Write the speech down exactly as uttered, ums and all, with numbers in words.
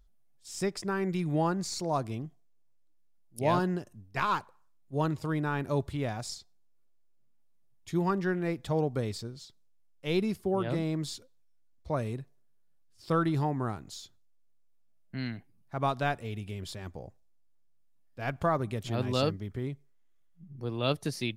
six ninety-one slugging, yep. one point one three nine O P S, two hundred eight total bases, eighty-four yep. games played, thirty home runs. Mm. How about that eighty game sample? That'd probably get you a nice love, M V P. Would love to see